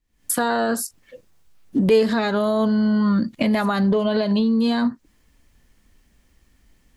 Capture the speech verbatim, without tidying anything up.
dejaron en abandono a la niña.